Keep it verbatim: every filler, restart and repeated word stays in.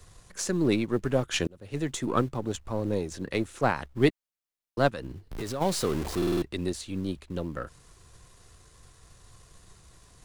Facsimile reproduction of a hitherto unpublished Polonaise in A flat, written eleven, is also included in this unique number.